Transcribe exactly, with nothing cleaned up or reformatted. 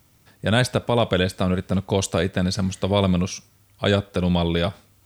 Ja näistä palapeleistä on yrittänyt koostaa itseni semmoista valmennusajattelumallia,